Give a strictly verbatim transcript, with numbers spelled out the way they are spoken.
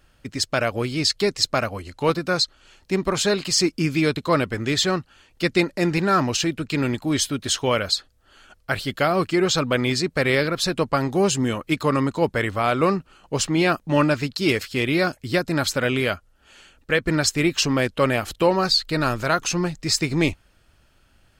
της παραγωγής και της παραγωγικότητας, την προσέλκυση ιδιωτικών επενδύσεων και την ενδυνάμωση του κοινωνικού ιστού της χώρας. Αρχικά, ο κύριος Αλμπανίζη περιέγραψε το παγκόσμιο οικονομικό περιβάλλον ως μια μοναδική ευκαιρία για την Αυστραλία. Πρέπει να στηρίξουμε τον εαυτό μας και να ανδράξουμε τη στιγμή.